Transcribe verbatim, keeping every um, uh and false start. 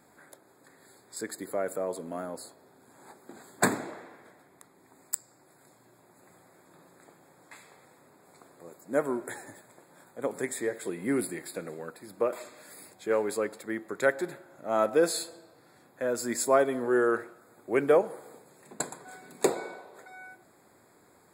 sixty-five thousand miles. But never, I don't think she actually used the extended warranties, but she always likes to be protected. Uh, this has the sliding rear window.